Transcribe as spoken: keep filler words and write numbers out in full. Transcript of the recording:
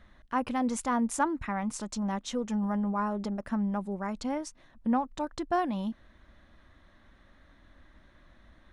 I can understand some parents letting their children run wild and become novel writers, but not Doctor Burney.